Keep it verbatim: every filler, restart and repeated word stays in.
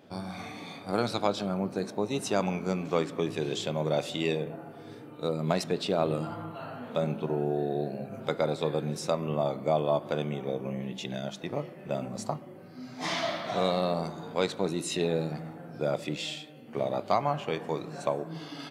Vrem să facem mai multe expoziții, am în gând o expoziție de scenografie mai specială pentru, pe care să o vernisăm la gala premiilor Uniunii Cineaștilor de anul ăsta. O expoziție de afiș Clara Tamaș sau